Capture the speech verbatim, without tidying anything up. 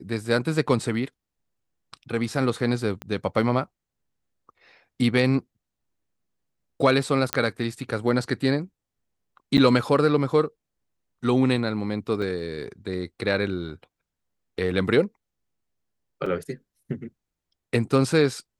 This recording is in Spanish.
desde antes de concebir, revisan los genes de, de papá y mamá y ven cuáles son las características buenas que tienen y lo mejor de lo mejor lo unen al momento de, de crear el, el embrión. A la bestia. Entonces,